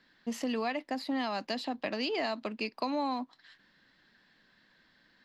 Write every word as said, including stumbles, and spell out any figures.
Ese lugar es casi una batalla perdida, porque cómo,